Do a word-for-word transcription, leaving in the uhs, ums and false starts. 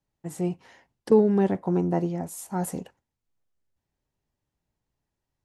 ese tú me recomendarías hacer?